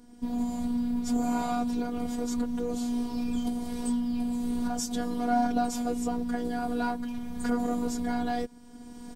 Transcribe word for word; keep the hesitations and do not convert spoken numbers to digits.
ስብሐት ለመንፈስ ቅዱስ አስጀምረህ ላስፈጸምከኝ አምላክ ክብር ምስጋና